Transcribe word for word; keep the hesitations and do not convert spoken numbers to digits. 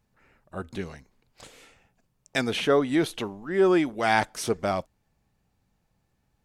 are doing. And the show used to really wax about